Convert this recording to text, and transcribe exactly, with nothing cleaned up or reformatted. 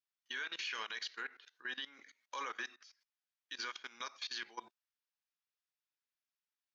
Even if you're an expert, reading all of it is often not feasible.